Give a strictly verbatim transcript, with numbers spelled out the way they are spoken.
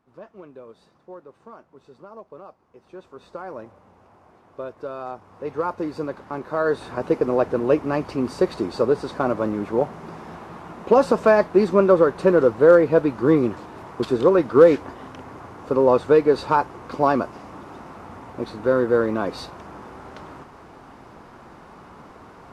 vent windows toward the front, which does not open up. It's just for styling. But uh, they dropped these in the, on cars, I think in the, like the late nineteen sixties, so this is kind of unusual. Plus the fact these windows are tinted a very heavy green, which is really great for the Las Vegas hot climate. Makes it very, very nice.